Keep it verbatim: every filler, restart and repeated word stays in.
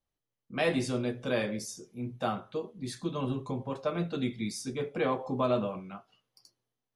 Madison e Travis, intanto, discutono sul comportamento di Chris che preoccupa la donna.